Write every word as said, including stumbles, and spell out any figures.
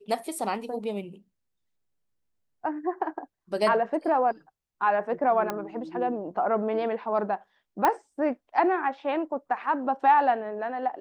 بيتنفس انا عندي فوبيا منه. بجد. على فكره وانا على فكره وانا ما بحبش حاجه من- تقرب مني من الحوار ده. بس انا عشان كنت حابه فعلا ان انا لا